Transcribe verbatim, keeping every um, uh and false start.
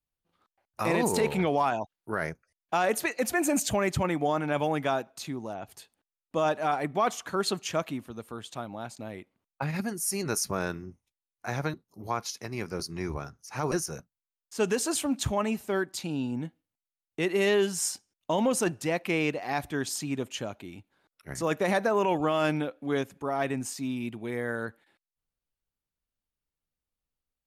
oh, and it's taking a while. Right. Uh, it's been it's been since twenty twenty-one, and I've only got two left. But uh, I watched Curse of Chucky for the first time last night. I haven't seen this one. I haven't watched any of those new ones. How is it? So this is from twenty thirteen. It is almost a decade after Seed of Chucky. Right. So like they had that little run with Bride and Seed where